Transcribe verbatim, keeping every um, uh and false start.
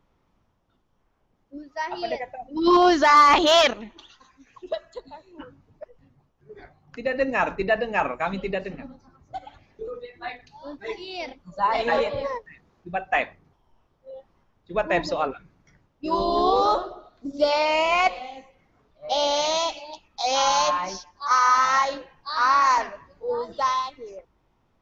Muzahir. Muzahir. Tidak dengar, tidak dengar. Kami tidak dengar. Muzahir. Muzahir. Coba type. Coba type soalan. U Z E H I R. Muzahir.